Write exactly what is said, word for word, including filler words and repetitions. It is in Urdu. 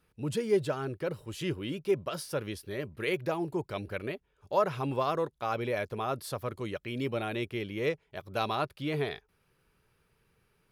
مجھے یہ جان کر خوشی ہوئی کہ بس سروس نے بریک ڈاؤن کو کم کرنے اور ہموار اور قابل اعتماد سفر کو یقینی بنانے کے لیے اقدامات کیے ہیں۔